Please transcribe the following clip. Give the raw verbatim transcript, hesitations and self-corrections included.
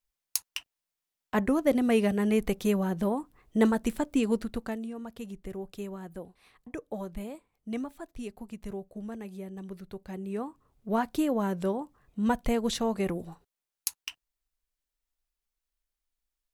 Andũ othe nĩ maigananĩte kĩwatho na matibatiĩ gũthutũkanio makĩgitĩrwo kĩwatho. Andũ othe nĩ mabatiĩ kũgitĩrwo kumanagia na mũthutũkanio wa kĩwatho mategũcogerwo.